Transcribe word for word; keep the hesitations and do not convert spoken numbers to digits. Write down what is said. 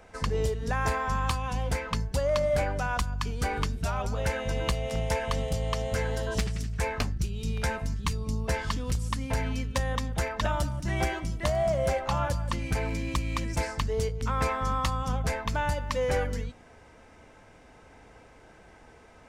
The light way back in the west. If you should see them, don't think they are thieves. They are my very